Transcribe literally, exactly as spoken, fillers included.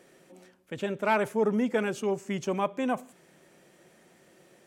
Fece entrare Formica nel suo ufficio, ma appena